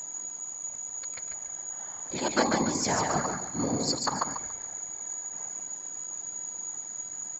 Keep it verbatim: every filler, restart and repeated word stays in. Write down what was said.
Лего ниндзяго музыка.